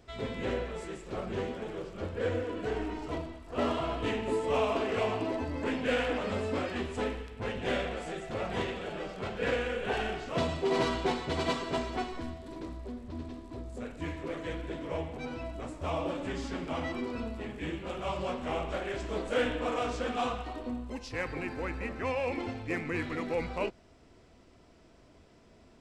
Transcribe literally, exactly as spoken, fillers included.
Учебный бой ведем, и мы в любом полку.